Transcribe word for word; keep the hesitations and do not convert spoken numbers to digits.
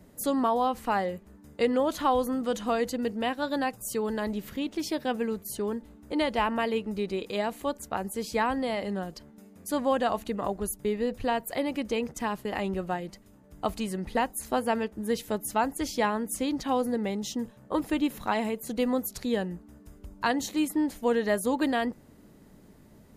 Zum Mauerfall. In Nordhausen wird heute mit mehreren Aktionen an die friedliche Revolution in der damaligen D D R vor zwanzig Jahren erinnert. So wurde auf dem August-Bebel-Platz eine Gedenktafel eingeweiht. Auf diesem Platz versammelten sich vor zwanzig Jahren Zehntausende Menschen, um für die Freiheit zu demonstrieren. Anschließend wurde der sogenannte